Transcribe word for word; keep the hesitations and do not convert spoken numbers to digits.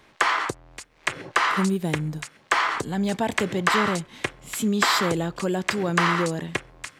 Convivendo, la mia parte peggiore si miscela con la tua migliore.